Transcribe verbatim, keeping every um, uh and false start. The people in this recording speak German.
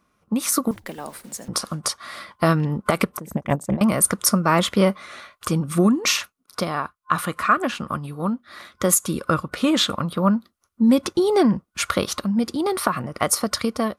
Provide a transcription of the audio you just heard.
nicht so gut gelaufen sind. Und ähm, da gibt es eine ganze Menge. Es gibt zum Beispiel den Wunsch der Afrikanischen Union, dass die Europäische Union mit ihnen spricht und mit ihnen verhandelt, als Vertreter